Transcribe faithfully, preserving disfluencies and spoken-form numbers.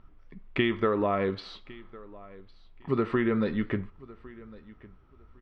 gave their lives for the freedom that you could